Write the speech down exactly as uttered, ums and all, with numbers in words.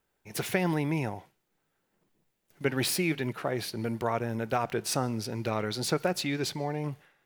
It's a family meal. We've been received in Christ and been brought in, adopted sons and daughters. And so if that's you this morning,